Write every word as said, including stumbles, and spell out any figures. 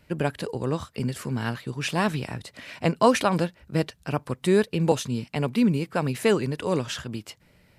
Er brak de oorlog in het voormalig Joegoslavië uit. En Oostlander werd rapporteur in Bosnië. En op die manier kwam hij veel in het oorlogsgebied.